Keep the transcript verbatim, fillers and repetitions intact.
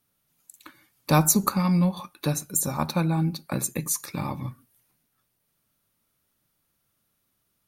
Dazu kam noch das Saterland als Exklave.